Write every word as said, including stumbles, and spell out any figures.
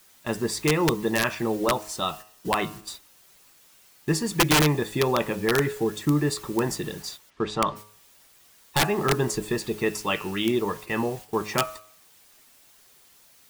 as the scale of the national wealth suck widens. This is beginning to feel like a very fortuitous coincidence for some. Having urban sophisticates like Reed or Kimmel or Chuck